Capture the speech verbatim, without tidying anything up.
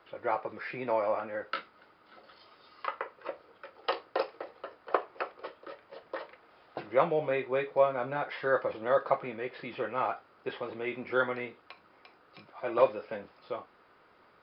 So a drop of machine oil on there. Jumbo may make one. I'm not sure if another company makes these or not. This one's made in Germany. I love the thing. So.